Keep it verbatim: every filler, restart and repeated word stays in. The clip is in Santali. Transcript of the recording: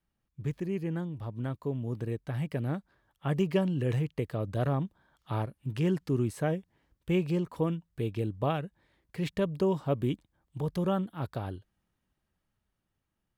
ᱵᱷᱤᱛᱨᱤ ᱨᱮᱱᱟᱜ ᱵᱷᱟᱵᱽᱱᱟ ᱠᱚ ᱢᱩᱫᱽᱨᱮ ᱛᱟᱦᱮᱸ ᱠᱟᱱᱟ ᱟᱹᱰᱤᱜᱟᱱ ᱞᱟᱹᱲᱦᱟᱹᱭ ᱴᱮᱠᱟᱣ ᱫᱟᱨᱟᱢ ᱟᱨ ᱜᱮᱞ ᱛᱩᱨᱩᱭᱥᱟᱭ ᱯᱮᱜᱮᱞ ᱠᱷᱚᱱ ᱯᱮᱜᱮᱞ ᱵᱟᱨ ᱠᱷᱨᱤᱥᱴᱟᱵᱫᱚ ᱦᱟᱹᱵᱤᱡ ᱵᱚᱛᱚᱨᱟᱱ ᱟᱠᱟᱞ ᱾